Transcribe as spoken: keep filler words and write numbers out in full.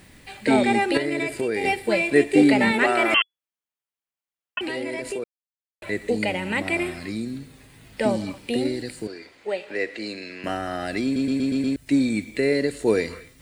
Títere fue de Timarín. Títere fue de Timarín. Títere fue.